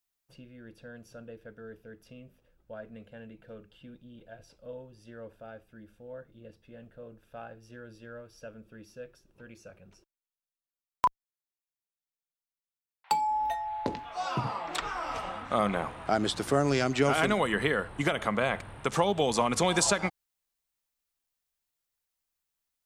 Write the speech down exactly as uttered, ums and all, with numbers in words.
T V returns Sunday, February thirteenth. Wieden and Kennedy code Q E S O zero five three four, E S P N code five zero zero seven three six, thirty seconds. Oh, no. Hi, Mister Fernley, I'm Joe. I, I know why you're here. You got to come back. The Pro Bowl's on. It's only the second...